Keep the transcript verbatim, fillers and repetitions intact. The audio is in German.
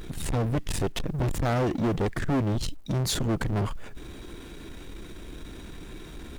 verwitwet, befahl ihr der König, ihn zurück nach